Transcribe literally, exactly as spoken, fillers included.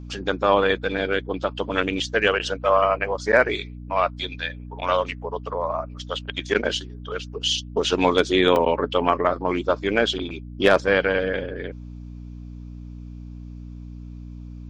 Hemos intentado de tener contacto con el Ministerio, haber intentado negociar y no atienden por un lado ni por otro a nuestras peticiones, y entonces pues pues hemos decidido retomar las movilizaciones y, y hacer... Eh,